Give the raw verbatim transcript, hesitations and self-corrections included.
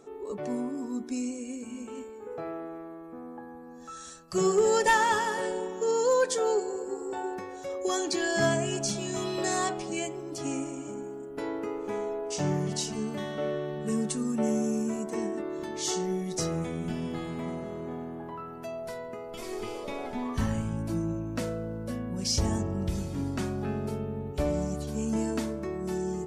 我不变，孤单无助，望着爱情那片天，只求留住你的世界。爱你，我想你，一天又一